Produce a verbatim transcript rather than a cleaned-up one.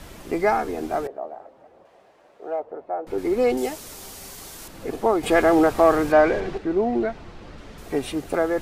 le gavi andavano da là, un altro tanto di legna e poi c'era una corda più lunga che si traversava.